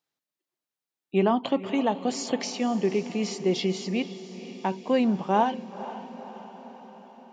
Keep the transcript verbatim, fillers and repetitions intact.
Il entreprit la construction de l'église des Jésuites à Coïmbra.